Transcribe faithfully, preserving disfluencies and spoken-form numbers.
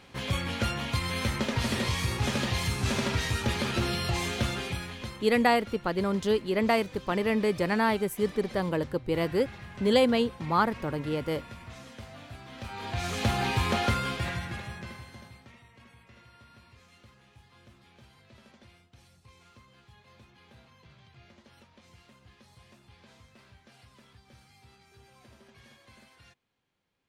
இரண்டாயிரத்து பதினொன்று இரண்டாயிரத்து பன்னிரண்டு ஜனநாயக சீர்திருத்தங்களுக்குப் பிறகு நிலைமை மாறத் தொடங்கியது.